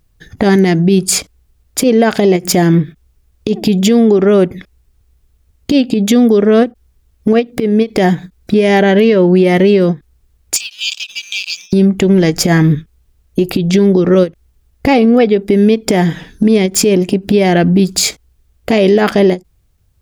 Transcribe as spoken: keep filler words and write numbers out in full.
Ton abic ci ilokke lacam i Kijungu road ki i Kijungu road ngwec pi mita pyeraryo wiye aryo ci inyim tung lacam i Kijungu road ka ingweco pi mita mia acel ki pyerabic ka ilokke